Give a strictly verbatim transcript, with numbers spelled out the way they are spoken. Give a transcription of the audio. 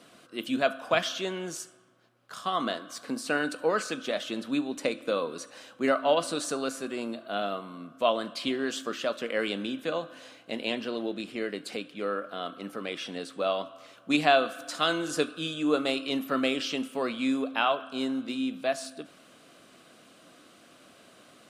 If you have questions, comments, concerns, or suggestions, we will take those. We are also soliciting um, volunteers for Shelter Area Meadville, and Angela will be here to take your um, information as well. We have tons of E U M A information for you out in the vestibule.